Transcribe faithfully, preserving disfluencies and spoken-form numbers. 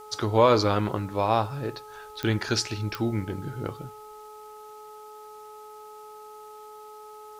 Gehorsam und Wahrheit zu den christlichen Tugenden gehöre.